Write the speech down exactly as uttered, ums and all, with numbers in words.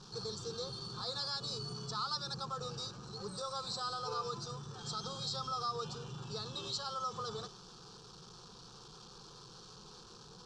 తెలిసిందే. అయినా కానీ చాలా వెనకబడి ఉంది. ఉద్యోగ విషయాలలో కావచ్చు, చదువు విషయంలో కావచ్చు, ఈ అన్ని విషయాల లోపల వెనక